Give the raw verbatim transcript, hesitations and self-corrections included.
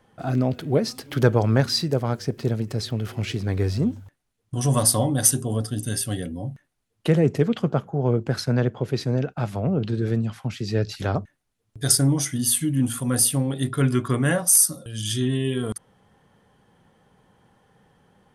à Nantes-Ouest. Tout d'abord, merci d'avoir accepté l'invitation de Franchise Magazine. Bonjour Vincent, merci pour votre invitation également. Quel a été votre parcours personnel et professionnel avant de devenir franchisé Attila ? Personnellement, je suis issu d'une formation école de commerce. J'ai